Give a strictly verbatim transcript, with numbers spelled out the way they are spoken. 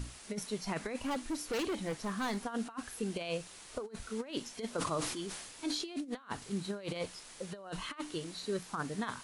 Mister Tebrick had persuaded her to hunt on Boxing Day, but with great difficulty, and she had not enjoyed it, though of hacking she was fond enough.